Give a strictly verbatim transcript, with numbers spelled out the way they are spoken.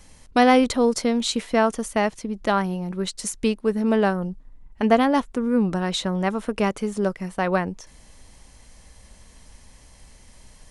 My lady told him she felt herself to be dying and wished to speak with him alone, and then I left the room, but I shall never forget his look as I went.